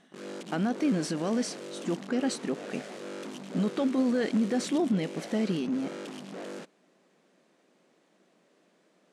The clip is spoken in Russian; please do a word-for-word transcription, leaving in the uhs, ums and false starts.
Она-то и называлась «Стёпкой-растрёпкой». Но то было недословное повторение.